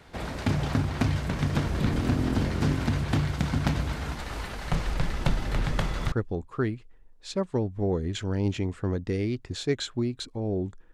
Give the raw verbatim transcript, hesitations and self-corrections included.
Cripple Creek, several boys ranging from a day to six weeks old